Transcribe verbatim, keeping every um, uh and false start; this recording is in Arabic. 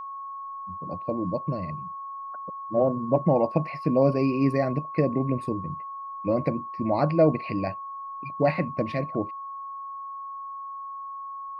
في الاطفال والبطنه يعني. هو البطنه والاطفال تحس اللي هو زي ايه، زي عندكم كده بروبلم سولفنج. لو انت بت- معادله وبتحلها، واحد انت مش عارف هو